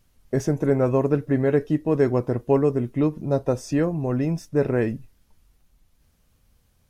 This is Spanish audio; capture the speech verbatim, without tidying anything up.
Es entrenador del primer equipo de waterpolo del Club Natació Molins de Rei.